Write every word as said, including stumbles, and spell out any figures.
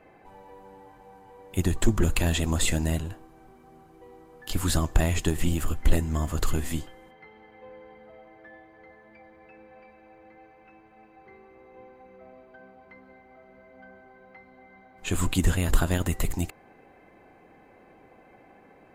et de tout blocage émotionnel qui vous empêche de vivre pleinement votre vie. Je vous guiderai à travers des techniques